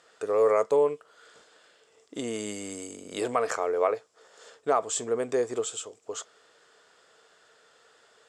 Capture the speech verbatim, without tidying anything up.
teclado de ratón y, y es manejable, ¿vale? Nada, pues simplemente deciros eso, pues